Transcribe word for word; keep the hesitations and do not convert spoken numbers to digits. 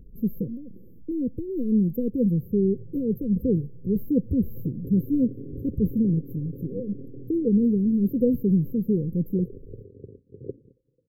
是什么？那当然，你在电子书要这样做不是不行，可是它不是那么直觉，所以我们人还是跟实体世界有一个接触。